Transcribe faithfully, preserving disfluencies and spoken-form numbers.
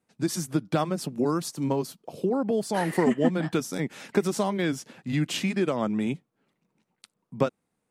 This is the dumbest, worst, most horrible song for a woman to sing. Because the song is, you cheated on me, but